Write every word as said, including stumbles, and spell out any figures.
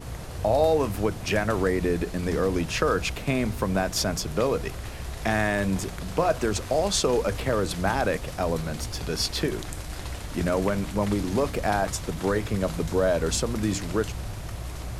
all of what generated in the early church came from that sensibility. And, but there's also a charismatic element to this too. You know, when, when we look at the breaking of the bread or some of these rich,